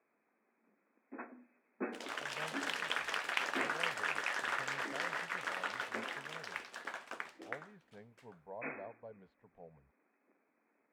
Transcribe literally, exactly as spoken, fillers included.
All these things were brought about by Mister Pullman.